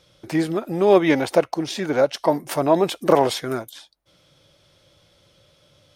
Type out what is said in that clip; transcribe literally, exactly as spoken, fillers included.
l'electromagnetisme no havien estat considerats com fenòmens relacionats.